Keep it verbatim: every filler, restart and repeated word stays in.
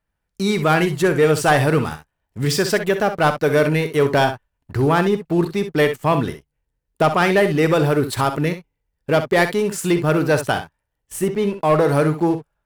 यी वाणिज्य व्यवसायहरूमा विशेषज्ञता प्राप्त गर्ने एउटा ढुवानी पूर्ति प्लेटफर्मले तपाईँलाई लेबलहरू छाप्ने र प्याकिङ स्लिपहरू जस्ता सिपिङ अर्डरहरूको